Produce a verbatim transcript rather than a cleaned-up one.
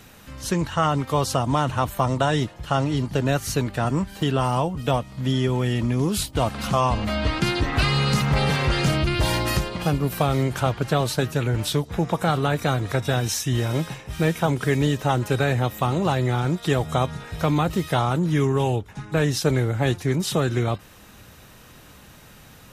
ซึ่งท่านก็สามารถรับฟังได้ทางอินเทอร์เน็ตเช่นกันที่ ลาว ดอท วี โอ เอ นิวส์ ดอท คอม ท่านผู้ฟังข้าพเจ้าไสเจริญสุขผู้ประกาศรายการกระจายเสียงในค่ำคืนนี้ท่านจะได้รับฟังรายงานเกี่ยวกับกรรมาธิการยุโรปได้เสนอให้ทุนช่วยเหลือ